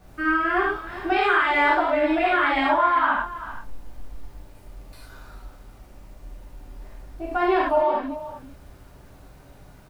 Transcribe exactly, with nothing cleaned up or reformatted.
ไม่หายแล้วต่อไปนี้ไม่หายแล้วอ่ะพี่ป้าอย่าโกรธ